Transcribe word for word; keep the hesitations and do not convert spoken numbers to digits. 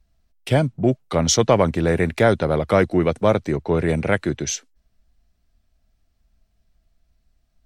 Camp Bukkan sotavankileirin käytävällä kaikuivat vartiokoirien räkytys.